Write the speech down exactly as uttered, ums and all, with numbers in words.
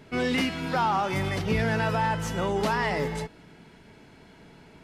Leapfrog in the hearing of that Snow White.